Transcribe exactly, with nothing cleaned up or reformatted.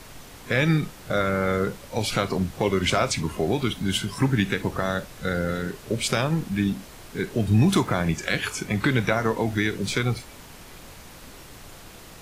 En uh, als het gaat om polarisatie bijvoorbeeld, dus, dus groepen die tegen elkaar uh, opstaan, die uh, ontmoeten elkaar niet echt en kunnen daardoor ook weer ontzettend